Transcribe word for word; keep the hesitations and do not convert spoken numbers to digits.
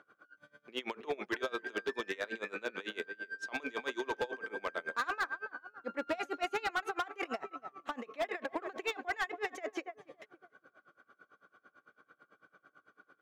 நீ மட்டும் உன் பிடிவாதத்தை விட்டு கொஞ்சம் இறங்கி வந்திருந்தா வைய சம்பந்தி அம்மா இவ்வளவு கோபப்பட்டு மாட்டாங்க. ஆமா இப்படி பேசி பேசி என் மனசை மாத்திருங்க. அந்த கேடு கட்ட குடும்பத்துக்கு என் பொண்ணு அனுப்பி வச்சாச்சு.